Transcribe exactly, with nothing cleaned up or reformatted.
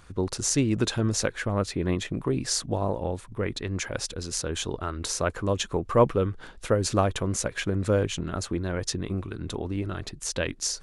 to see that homosexuality in ancient Greece, while of great interest as a social and psychological problem, throws light on sexual inversion as we know it in England or the United States.